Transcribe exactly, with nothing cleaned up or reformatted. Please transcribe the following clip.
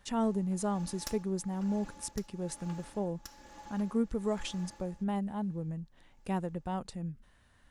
child in his arms, his figure was now more conspicuous than before, and a group of Russians, both men and women, gathered about him.